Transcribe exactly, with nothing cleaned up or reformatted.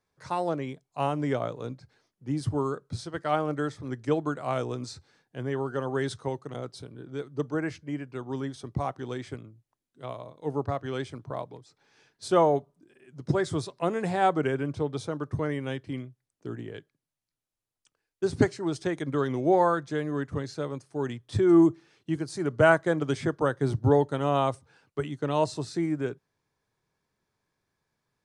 colony on the island. These were Pacific Islanders from the Gilbert Islands, and they were going to raise coconuts, and the, the British needed to relieve some population, uh, overpopulation problems. So the place was uninhabited until December twentieth, nineteen thirty-eight. This picture was taken during the war, January twenty-seventh, forty-two. You can see the back end of the shipwreck is broken off, but you can also see that